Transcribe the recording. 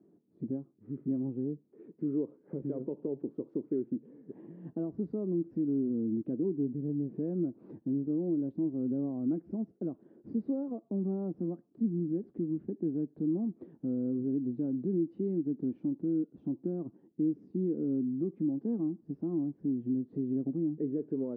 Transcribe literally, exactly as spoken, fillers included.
Super, bien mangé. Toujours, c'est Toujours. important pour se ressourcer aussi. Alors ce soir, donc c'est le, le cadeau de D V M F M. Nous avons la chance d'avoir Maxence. Alors ce soir, on va savoir qui vous êtes, ce que vous faites exactement. Euh, vous avez déjà deux métiers, vous êtes chanteur, chanteur et aussi euh, documentaire, hein, c'est ça, hein, c'est, j'ai bien compris. Hein. Exactement.